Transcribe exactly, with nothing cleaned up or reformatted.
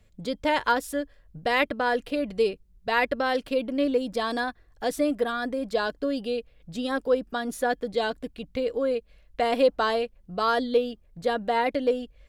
जित्थै अस bat ball खेढदे बैट बाल खेढने लेई जाना असें ग्रांऽ दे जागत होई गे जि'यां कोई पंज सत्त जागत किट्ठे होए पैहे पाए बाल लेई जां बैट लेई